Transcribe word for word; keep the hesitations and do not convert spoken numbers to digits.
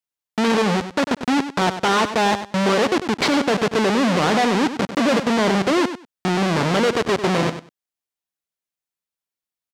మీరు ఇప్పటికీ ఆ పాత మొరటి శిక్షణ పద్ధతులను వాడాలని పట్టుబడుతున్నారంటే నేను నమ్మలేకపోతున్నాను.